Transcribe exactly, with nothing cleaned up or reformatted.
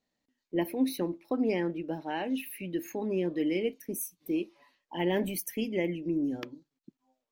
La fonction première du barrage fut de fournir de l'électricité à l'industrie de l'aluminium.